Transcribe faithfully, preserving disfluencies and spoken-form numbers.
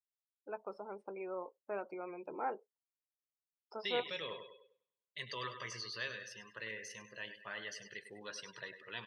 las cosas han salido relativamente mal. Entonces, sí, pero en todos los países sucede, siempre, siempre hay fallas, siempre hay fugas, siempre hay problemas.